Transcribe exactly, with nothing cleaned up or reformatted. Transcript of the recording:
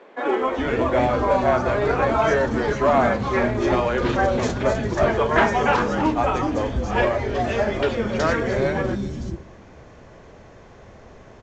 Beautiful guys that have that, that character and drive, you know, able to become successful. I think so. It's a journey, man.